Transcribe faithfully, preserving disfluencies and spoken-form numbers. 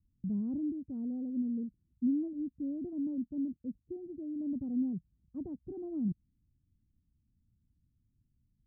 Warranty കാലയളവിനുള്ളിൽ നിങ്ങൾ ഈ കേടുവന്ന ഉൽപ്പന്നം എക്സ്ചേഞ്ച് ചെയ്യില്ലെന്ന് പറഞ്ഞാൽ അത് അക്രമമാണ്.